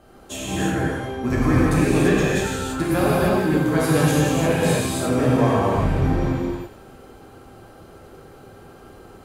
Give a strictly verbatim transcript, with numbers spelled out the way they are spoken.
With a great deal of interest, developing the presidential candidates of Mitt Romney.